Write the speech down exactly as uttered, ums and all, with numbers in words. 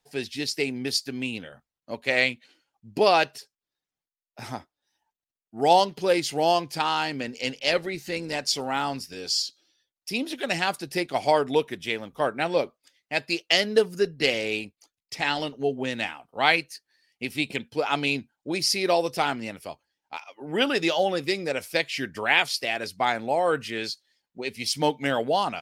as just a misdemeanor, okay? But uh, wrong place, wrong time, and, and everything that surrounds this, teams are going to have to take a hard look at Jalen Carter. Now, look, at the end of the day, talent will win out, right? If he can play, I mean, we see it all the time in the N F L. Uh, really, the only thing that affects your draft status by and large is if you smoke marijuana.